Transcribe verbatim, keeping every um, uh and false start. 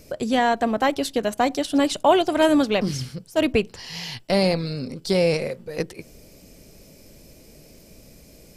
για τα ματάκια σου και τα στάκια σου να έχεις όλο το βράδυ να μας βλέπεις. Στο repeat. Ε, και...